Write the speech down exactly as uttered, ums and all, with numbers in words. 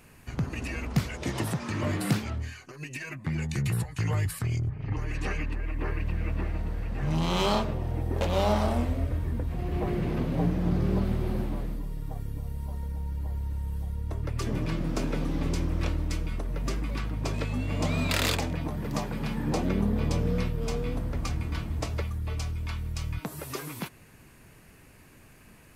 Let me get a beat, I kick it funky like feet. Let me get a beat, I kick it funky like feet. Let me get a beat, let me get a beat.